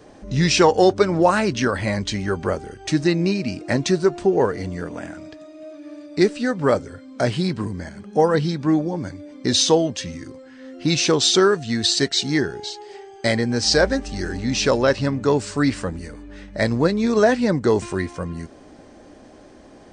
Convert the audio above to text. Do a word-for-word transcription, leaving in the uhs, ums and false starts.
You shall open wide your hand to your brother, to the needy and to the poor in your land. If your brother, a Hebrew man or a Hebrew woman, is sold to you, he shall serve you six years, and in the seventh year you shall let him go free from you. And when you let him go free from you,